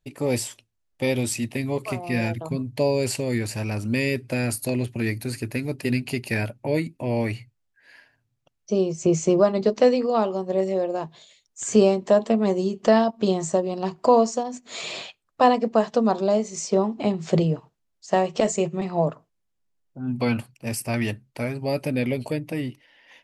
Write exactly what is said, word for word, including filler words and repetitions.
Pico eso, pero sí tengo que quedar Bueno, con todo eso hoy, o sea, las metas, todos los proyectos que tengo tienen que quedar hoy o hoy. sí, sí, sí. Bueno, yo te digo algo, Andrés, de verdad. Siéntate, medita, piensa bien las cosas para que puedas tomar la decisión en frío. Sabes que así es mejor. Mm, Bueno, está bien. Entonces voy a tenerlo en cuenta